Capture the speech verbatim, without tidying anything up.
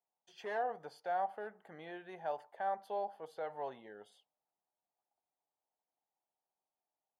He was chair of the Stafford Community Health Council for several years.